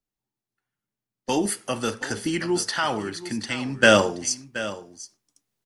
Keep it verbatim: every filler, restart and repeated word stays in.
Both of the cathedral's towers contain bells.